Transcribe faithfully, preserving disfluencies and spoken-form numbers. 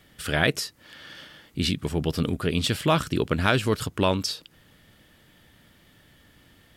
bevrijd. Je ziet bijvoorbeeld een Oekraïense vlag die op een huis wordt geplant.